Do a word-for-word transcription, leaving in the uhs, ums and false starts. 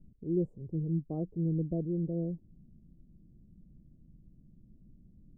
Listen to him barking in the bedroom there.